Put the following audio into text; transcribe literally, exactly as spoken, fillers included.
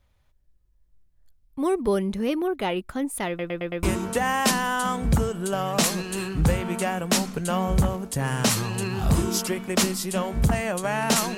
মোৰ বন্ধুৱে মোৰ গাড়ীখন ছাৰ্ভিচ